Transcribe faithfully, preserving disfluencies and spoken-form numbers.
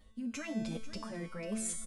You dreamed it, declared Grace.